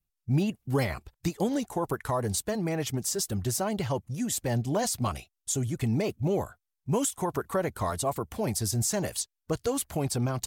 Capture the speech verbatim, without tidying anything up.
Meet Ramp, the only corporate card and spend management system designed to help you spend less money so you can make more. Most corporate credit cards offer points as incentives, but those points amount